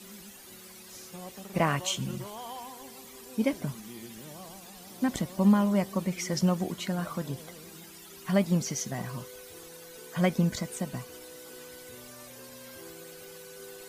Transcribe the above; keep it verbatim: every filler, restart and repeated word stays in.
Kráčím. Jde to. Napřed pomalu, jako bych se znovu učila chodit. Hledím si svého. Hledím před sebe.